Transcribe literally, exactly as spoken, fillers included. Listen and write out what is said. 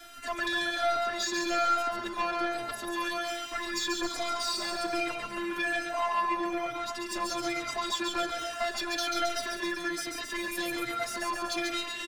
Details are being close, but I do it, it's gonna be a pretty significant thing. Look at this opportunity.